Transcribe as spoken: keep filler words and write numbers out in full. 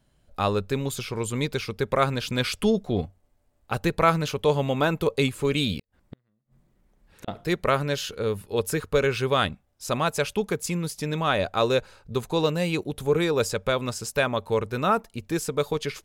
Але ти мусиш розуміти, що ти прагнеш не штуку, а ти прагнеш отого моменту ейфорії. Так. Ти прагнеш оцих переживань. Сама ця штука цінності не має, але довкола неї утворилася певна система координат, і ти себе хочеш